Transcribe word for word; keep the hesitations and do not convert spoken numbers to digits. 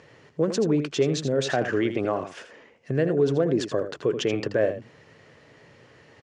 Once a week, Jane's nurse had her evening off, and then it was Wendy's part to put Jane to bed.